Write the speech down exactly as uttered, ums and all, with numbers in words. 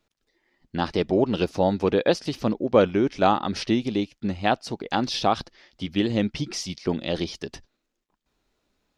Nach der Bodenreform wurde östlich von Oberlödla am stillgelegten Herzog-Ernst-Schacht die Wilhelm-Pieck-Siedlung errichtet.